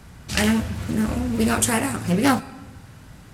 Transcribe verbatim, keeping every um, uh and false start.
I don't know. We gonna try it out. Here we go.